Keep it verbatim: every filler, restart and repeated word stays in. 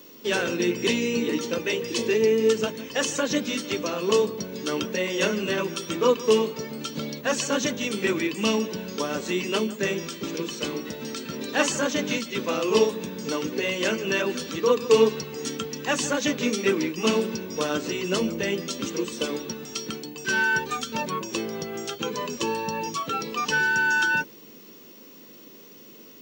E alegria e também tristeza, essa gente de valor não tem anel de doutor. Essa gente, meu irmão, quase não tem instrução. Essa gente de valor não tem anel de doutor. Essa gente, meu irmão, quase não tem instrução.